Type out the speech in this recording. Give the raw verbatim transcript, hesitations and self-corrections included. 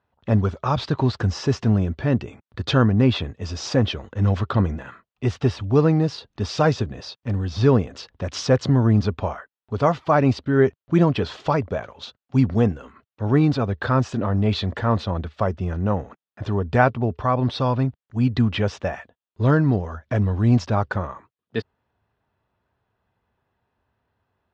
And with obstacles consistently impending, determination is essential in overcoming them. It's this willingness, decisiveness, and resilience that sets Marines apart. With our fighting spirit, we don't just fight battles, we win them. Marines are the constant our nation counts on to fight the unknown. And through adaptable problem solving, we do just that. Learn more at marines dot com.